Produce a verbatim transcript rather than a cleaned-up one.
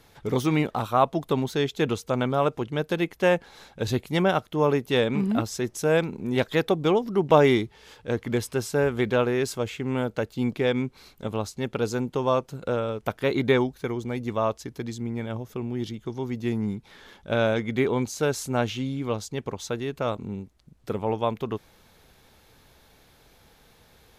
Rozumím a chápu, k tomu se ještě dostaneme, ale pojďme tedy k té, řekněme, aktualitě. Mm-hmm. A sice, jaké to bylo v Dubaji, kde jste se vydali s vaším tatínkem vlastně prezentovat eh, také ideu, kterou znají diváci, tedy zmíněného filmu Jiříkovo vidění, eh, kdy on se snaží vlastně prosadit a hm, trvalo vám to do